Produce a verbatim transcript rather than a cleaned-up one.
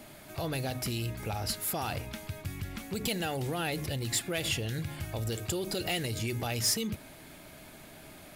omega t plus phi. We can now write an expression of the total energy by simply